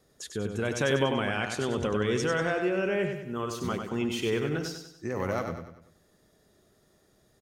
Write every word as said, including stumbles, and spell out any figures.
It's good. Did I tell you about my accident with the razor I had the other day? Notice my clean shavenness? Yeah, what happened?